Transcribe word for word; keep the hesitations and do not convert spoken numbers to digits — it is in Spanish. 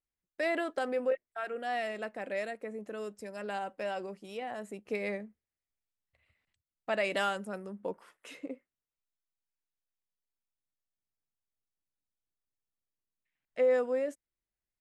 Pero también voy a dar una de la carrera que es Introducción a la Pedagogía, así que para ir avanzando un poco. Eh, voy a